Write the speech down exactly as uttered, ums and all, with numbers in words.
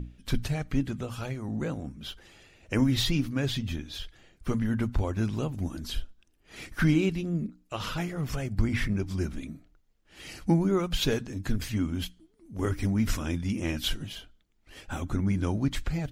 to tap into the higher realms and receive messages from your departed loved ones, creating a higher vibration of living. When we are upset and confused, where can we find the answers? How can we know which path